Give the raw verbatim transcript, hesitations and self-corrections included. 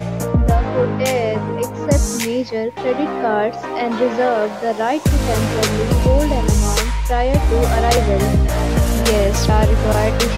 The hotels accept major credit cards and reserve the right to temporarily hold an amount prior to arrival. Guests are required to